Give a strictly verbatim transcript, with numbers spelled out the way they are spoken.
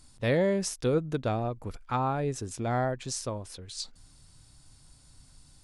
There stood the dog with eyes as large as saucers.